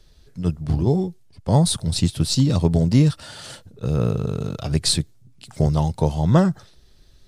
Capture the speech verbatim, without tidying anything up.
Notre boulot, je pense, consiste aussi à rebondir euh, avec ce qu'on a encore en main